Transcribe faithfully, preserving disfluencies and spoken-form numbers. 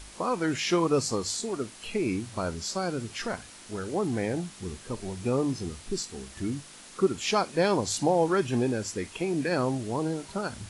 Father showed us a sort of cave by the side of the track, where one man, with a couple of guns and a pistol or two, could have shot down a small regiment as they came down one at a time.